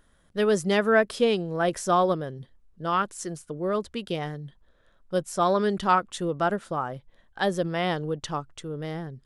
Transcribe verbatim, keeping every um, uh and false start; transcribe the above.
There was never a king like Solomon, not since the world began. But Solomon talked to a butterfly, as a man would talk to a man.